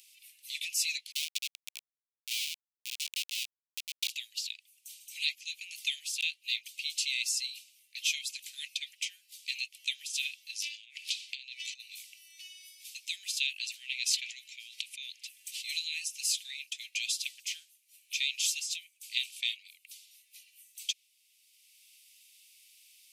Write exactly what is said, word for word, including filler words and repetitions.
You can see the thermostat. When I click on the thermostat named P T A C, it shows the current temperature and that the thermostat is locked and in cool mode. The thermostat is running a schedule called default. Utilize the screen to adjust temperature, change system, and fan mode.